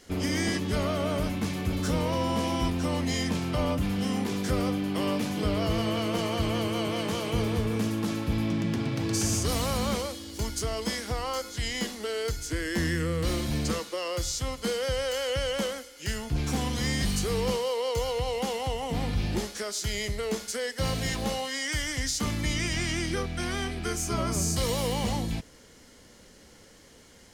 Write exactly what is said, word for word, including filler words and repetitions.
昔の手紙を一緒に読んでさそう